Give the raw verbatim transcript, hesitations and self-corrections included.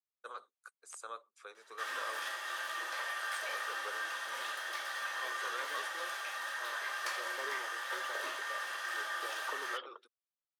السمك السمك فايدته جامدة أوي. السمك جمبري من زمان أصلا. اه الجمبري ما بيختلفش عن كده، بس يعني كله بياكله.